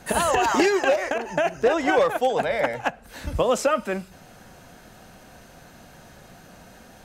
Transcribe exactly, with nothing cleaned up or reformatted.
Oh, wow. you, Bill, you are full of air. Full of something.